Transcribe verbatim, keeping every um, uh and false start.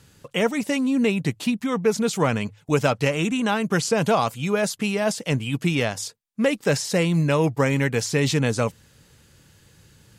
Everything you need to keep your business running with up to eighty-nine percent off U S P S and U P S. Make the same no-brainer decision as a